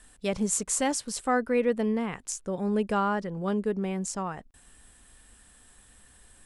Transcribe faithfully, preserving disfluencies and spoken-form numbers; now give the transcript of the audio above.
Yet his success was far greater than gnats, though only God and one good man saw it.